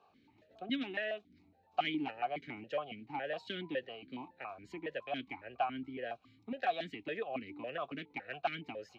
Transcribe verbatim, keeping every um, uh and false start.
咁因為咧帝拿嘅強壯形態咧，相對地個顏色咧就比較簡單啲啦。咁但係有陣時對於我嚟講咧，我覺得簡單就是